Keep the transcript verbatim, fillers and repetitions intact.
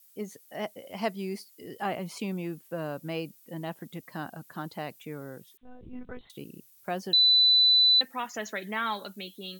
Is uh, have you? s- I assume you've uh, made an effort to co- uh, contact your uh, university president. The process right now of making